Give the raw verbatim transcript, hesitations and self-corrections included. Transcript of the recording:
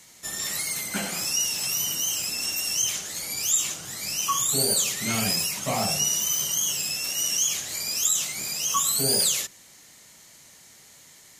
Four, nine, five. Four.